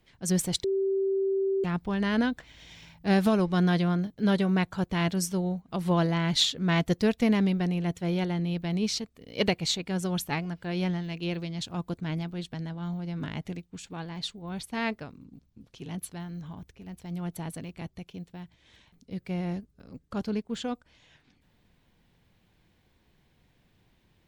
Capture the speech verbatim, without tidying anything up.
az összes kápolnának. Valóban nagyon, nagyon meghatározó a vallás már a történelmében, illetve jelenében is. Hát érdekessége az országnak a jelenleg érvényes alkotmányában is benne van, hogy a máltirikus vallású ország, kilencvenhat-kilencvennyolc százalékát tekintve ők katolikusok.